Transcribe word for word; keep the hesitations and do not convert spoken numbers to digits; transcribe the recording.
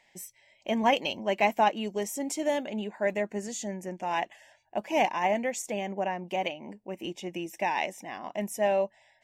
enlightening. Like, I thought you listened to them and you heard their positions and thought, okay, I understand what I'm getting with each of these guys now. And so